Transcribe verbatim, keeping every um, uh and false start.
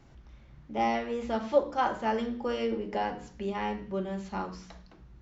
there is a food court selling Kueh Rengas behind Buena's house